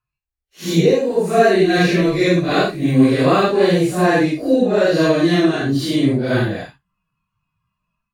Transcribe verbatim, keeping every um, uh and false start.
Kireko Valley National Game Park ni mojawapo ya hifadhi kubwa za wanyama nchini Uganda.